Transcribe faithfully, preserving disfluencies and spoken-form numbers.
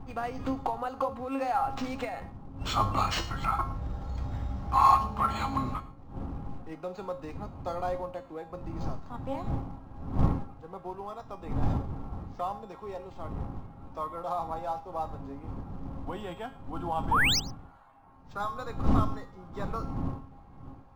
भाई तू कोमल को भूल गया, ठीक है? शाबाश बेटा, बहुत बढ़िया मुन्ना। एकदम से मत देखना, तगड़ा आई कांटेक्ट हुआ एक बंदी के साथ। कहाँ पे है? जब मैं बोलूंगा ना तब देखना है। सामने देखो येलो साड़ी, तगड़ा भाई, आज तो बात बन जाएगी। वही है क्या वो जो वहाँ पे है? सामने देखो, सामने येलो